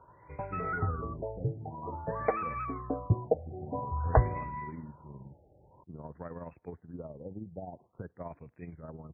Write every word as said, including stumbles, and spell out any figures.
You know, I was right where I was supposed to be. I had every box checked off of things I wanted